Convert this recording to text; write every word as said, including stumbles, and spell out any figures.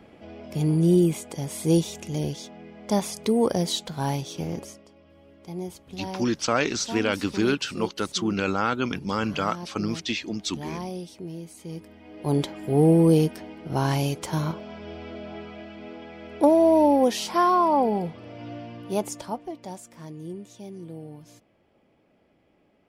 Genießt es sichtlich, dass du es streichelst. Denn es bleibt Die Polizei ist weder gewillt noch dazu in der Lage, mit meinen Daten vernünftig umzugehen. Gleichmäßig und ruhig weiter. Oh, schau! Jetzt hoppelt das Kaninchen los.